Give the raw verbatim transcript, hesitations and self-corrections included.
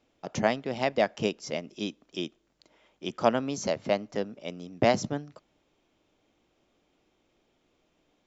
are trying to have their cakes and eat it. Economists at Fathom, an investment